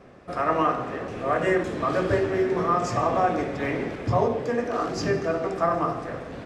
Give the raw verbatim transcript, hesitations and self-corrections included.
කර්මාන්තය. රජයේ මඟ පෙන්වීම හා සහභාගීත්වයෙන් පෞද්ගලික අංශය කරන කර්මාන්තය.